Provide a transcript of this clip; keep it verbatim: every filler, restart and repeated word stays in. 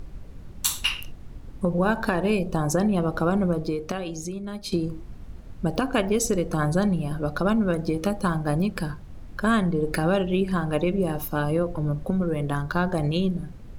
Obwakare Tanzania bakaba nibagyeta izina ki? Batakagyesire Tanzania bakaba nibagyeta Tanganyika kandi rikaba riri ihanga ry'ebyafaayo omu rukumi rwenda nkaaga niina.